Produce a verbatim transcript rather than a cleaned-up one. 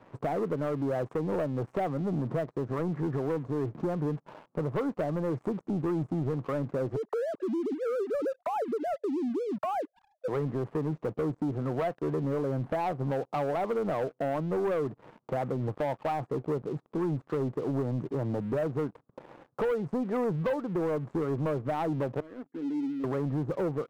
Tied with an R B I single and the seventh, and the Texas Rangers are World Series champions for the first time in their sixty-three season franchise. The Rangers finished a postseason record in nearly unfathomable eleven and oh on the road, capping the Fall Classic with three straight wins in the desert. Corey Seager was voted the World Series most valuable player, leading the Rangers over